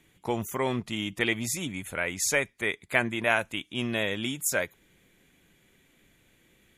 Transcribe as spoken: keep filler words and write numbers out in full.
confronti televisivi fra i sette candidati in lizza.